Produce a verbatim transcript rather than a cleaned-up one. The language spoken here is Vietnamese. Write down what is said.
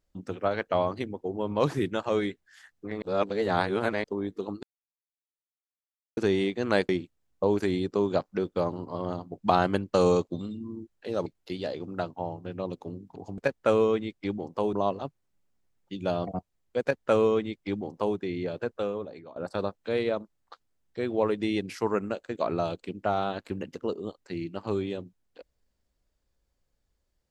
Thực ra cái trò khi mà cụ mới thì nó hơi là cái dài của hai anh tôi tôi không thích. Thì cái này thì tôi thì tôi gặp được còn ờ, một bài mentor cũng ấy là chỉ dạy cũng đàng hoàng, nên đó là cũng cũng không tester như kiểu bọn tôi lo lắm. Chỉ là cái tester như kiểu bọn tôi thì uh, tester lại gọi là sao ta, cái um, cái quality assurance đó, cái gọi là kiểm tra kiểm định chất lượng á, thì nó hơi um,